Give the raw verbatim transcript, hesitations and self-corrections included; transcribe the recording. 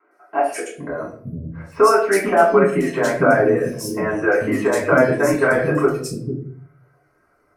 That's true. Yeah. So let's recap what a ketogenic diet is. And uh, ketogenic diet is any diet that puts